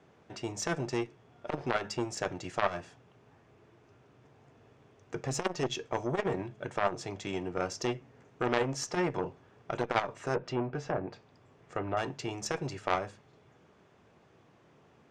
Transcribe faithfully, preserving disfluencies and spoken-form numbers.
nineteen seventy and nineteen seventy-five. The percentage of women advancing to university remains stable at about thirteen percent from nineteen seventy-five